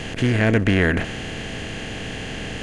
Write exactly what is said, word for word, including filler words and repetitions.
He had a beard.